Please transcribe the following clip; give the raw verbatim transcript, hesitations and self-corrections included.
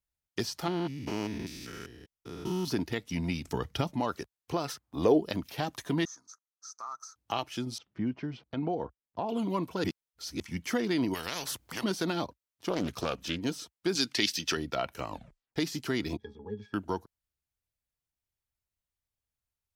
It's time. Tools and tech you need for a tough market, plus low and capped commissions, stocks, options, futures, and more, all in one place. If you trade anywhere else, you're missing out. Join the club, genius. Visit tasty trade dot com. Tasty Trade Incorporated is a registered broker.